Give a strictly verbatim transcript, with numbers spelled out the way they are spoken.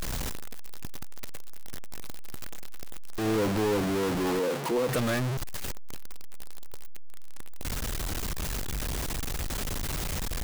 Boa, boa, boa, boa. Corra também.